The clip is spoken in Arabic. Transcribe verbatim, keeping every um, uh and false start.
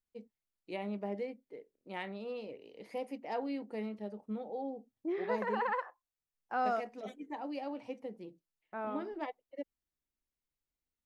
يعني بهدلت، يعني ايه، خافت قوي وكانت هتخنقه وبهدلت. اه. فكانت لطيفة قوي اول الحتة دي. اه. المهم بعد كده